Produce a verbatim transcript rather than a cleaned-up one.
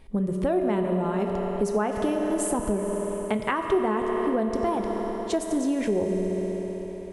When the third man arrived, his wife gave him his supper, and after that he went to bed, just as usual.